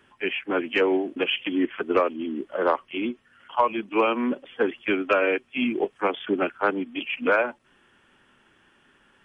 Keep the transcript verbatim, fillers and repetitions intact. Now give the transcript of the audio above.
پێشمەرگە و لەشکری فدرالی عێراقی. خاڵی دووەم سەرکردایەتی ئۆپراسیۆنەکانی دیجلە